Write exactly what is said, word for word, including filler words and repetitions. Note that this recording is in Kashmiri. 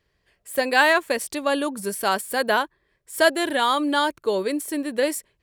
سنگایہ فیسٹیولُک زٕ ساس سداہ صدر رام ناتھ کووند سنٛد دٔسۍ۔